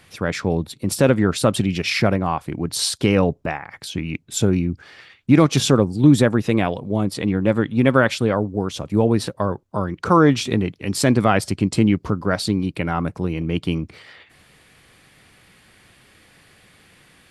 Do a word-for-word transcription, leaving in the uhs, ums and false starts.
thresholds, instead of your subsidy just shutting off, it would scale back. So you so you you don't just sort of lose everything all at once, and you're never you never actually are worse off. You always are are encouraged and incentivized to continue progressing economically and making